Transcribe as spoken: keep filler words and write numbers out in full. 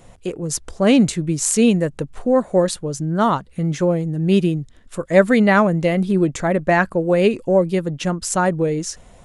It was plain to be seen that the poor horse was not enjoying the meeting, for every now and then he would try to back away or give a jump sideways.